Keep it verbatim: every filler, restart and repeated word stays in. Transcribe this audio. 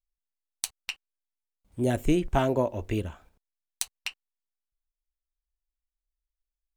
Nyathi pango opira